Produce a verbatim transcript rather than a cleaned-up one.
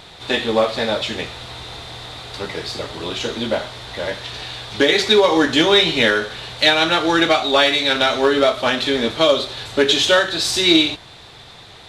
Take your left hand out to your knee. Okay, sit up really straight with your back. Okay. Basically what we're doing here, and I'm not worried about lighting, I'm not worried about fine-tuning the pose, but you start to see